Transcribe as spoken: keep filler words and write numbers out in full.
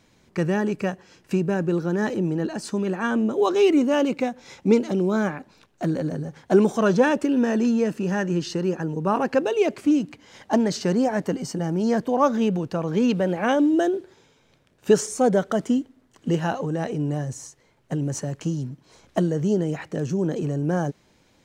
كذلك في باب الغنائم من الأسهم العامة وغير ذلك من أنواع المخرجات المالية في هذه الشريعة المباركة. بل يكفيك أن الشريعة الإسلامية ترغب ترغيبا عاما في الصدقة لهؤلاء الناس المساكين الذين يحتاجون إلى المال.